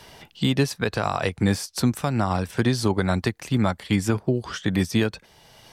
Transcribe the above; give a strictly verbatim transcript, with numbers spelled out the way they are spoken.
jedes Wetterereignis zum Fanal für die sogenannte Klimakrise hochstilisiert